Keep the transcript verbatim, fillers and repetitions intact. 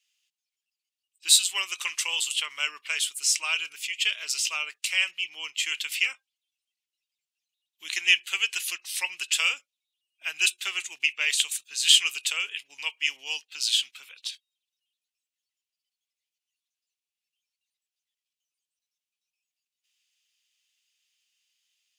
This is one of the controls which I may replace with the slider in the future, as the slider can be more intuitive here. We can then pivot the foot from the toe, and this pivot will be based off the position of the toe. It will not be a world position pivot.